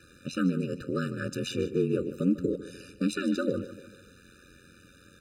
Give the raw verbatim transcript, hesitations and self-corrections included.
上面那个图案呢就是日月五风图。那上一周我们